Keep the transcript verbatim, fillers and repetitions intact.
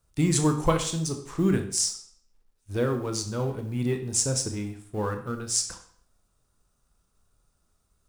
These were questions of prudence. There was no immediate necessity for an earnest